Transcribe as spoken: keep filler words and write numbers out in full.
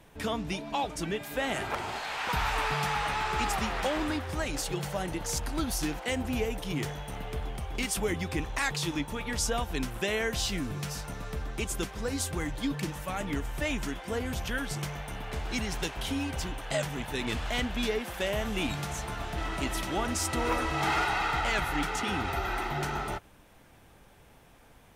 Become the ultimate fan. It's the only place you'll find exclusive N B A gear. It's where you can actually put yourself in their shoes. It's the place where you can find your favorite player's jersey. It is the key to everything an N B A fan needs. It's one store, every team.